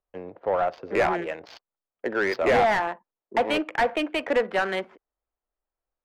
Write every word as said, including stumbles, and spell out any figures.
for us as an yeah. audience. Agreed. So, yeah. yeah. I think I think they could have done this